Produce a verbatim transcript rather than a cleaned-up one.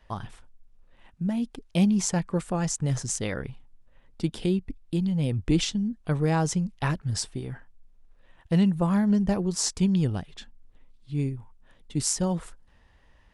life. Make any sacrifice necessary to keep in an ambition-arousing atmosphere, an environment that will stimulate you to self